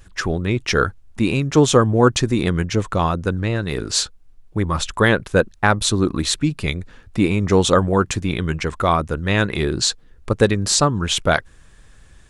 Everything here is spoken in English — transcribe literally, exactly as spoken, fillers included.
Actual nature, the angels are more to the image of God than man is. We must grant that, absolutely speaking, the angels are more to the image of God than man is, but that in some respect